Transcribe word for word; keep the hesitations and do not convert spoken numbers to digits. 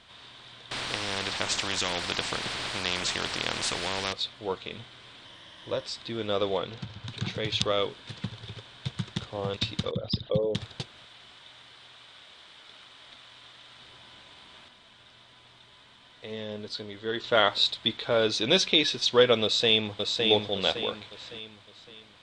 And it has to resolve the different names here at the end. So while that's working, let's do another one. To trace route, con T O S O. And it's going to be very fast because in this case it's right on the same the same local network. The same, the same, the same.